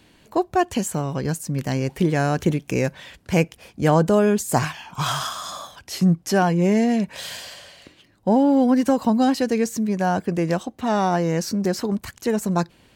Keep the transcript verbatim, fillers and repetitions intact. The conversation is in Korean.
꽃밭에서였습니다. 예, 들려드릴게요. 백여덟 살. 아, 진짜, 예. 오, 어머니 더 건강하셔야 되겠습니다. 근데 이제 허파에 순대 소금 탁 찍어서 막